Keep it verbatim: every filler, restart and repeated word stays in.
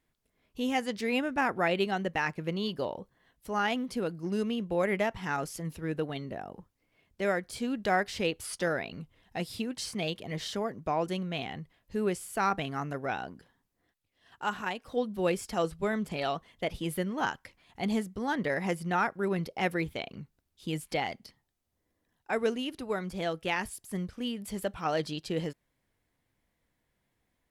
He has a dream about riding on the back of an eagle, flying to a gloomy boarded-up house and through the window. There are two dark shapes stirring, a huge snake and a short, balding man who is sobbing on the rug. A high, cold voice tells Wormtail that he's in luck, and his blunder has not ruined everything. He is dead. A relieved Wormtail gasps and pleads his apology to his